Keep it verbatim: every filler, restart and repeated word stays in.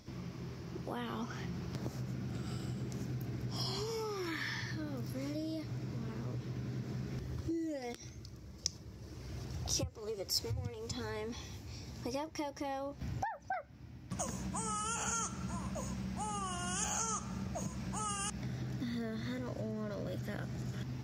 Wow. Oh, really? Wow. Can't believe it's morning time. Wake up, Coco. Uh, I don't want to wake up.